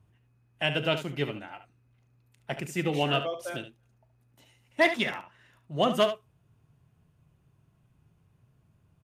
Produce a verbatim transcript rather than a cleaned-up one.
and the Ducks would give him that. I could see the one up. Sure Heck yeah, one's up.